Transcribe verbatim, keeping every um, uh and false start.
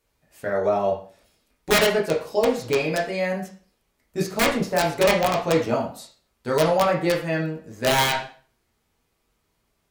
farewell. But if it's a close game at the end, this coaching staff is going to want to play Jones. They're going to want to give him that